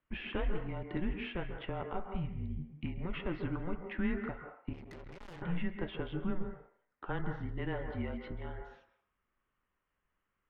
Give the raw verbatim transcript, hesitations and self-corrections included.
Omukishushani nihateerwa ekishushani kya apu ibiri emwe eshazirwemu ekicweka endiijo etashazirwemu kandi ziine erangi ya kinyaatsi.